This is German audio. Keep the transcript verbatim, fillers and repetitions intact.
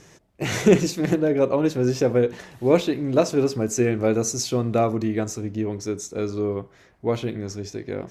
Ich bin mir da gerade auch nicht mehr sicher, weil Washington, lassen wir das mal zählen, weil das ist schon da, wo die ganze Regierung sitzt. Also Washington ist richtig, ja.